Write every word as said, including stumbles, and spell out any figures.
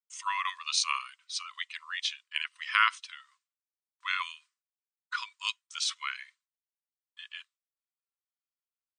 throw it over the side so that we can reach it. And if we have to, we'll come up this way. It, it,